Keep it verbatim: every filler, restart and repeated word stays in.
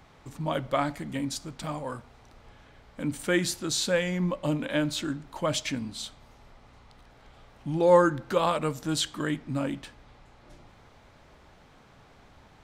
with my back against the tower and face the same unanswered questions. Lord God of this great night,